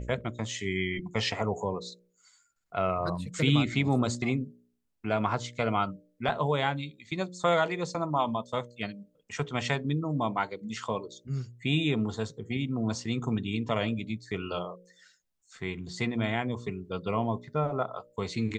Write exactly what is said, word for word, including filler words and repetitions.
فات ما كانش ما كانش حلو خالص. محدش آه يتكلم في في عنه اصلا، صح. ممثلين. لا، ما حدش يتكلم عنه. لا، هو يعني في ناس بتتفرج عليه، بس انا ما ما اتفرجت يعني. شفت مشاهد منه، ما ما عجبنيش خالص. امم. في مسلس... في ممثلين كوميديين طالعين جديد في ال... في السينما يعني، وفي الدراما وكده، لا كويسين